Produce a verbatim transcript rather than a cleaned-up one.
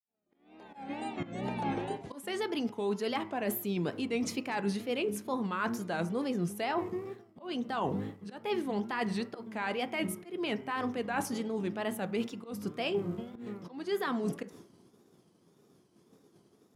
Você já brincou de olhar para cima e identificar os diferentes formatos das nuvens no céu? Ou então, já teve vontade de tocar e até de experimentar um pedaço de nuvem para saber que gosto tem? Como diz a música